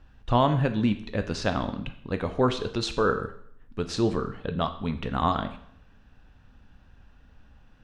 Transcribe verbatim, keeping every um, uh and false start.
Tom had leaped at the sound, like a horse at the spur, but Silver had not winked an eye.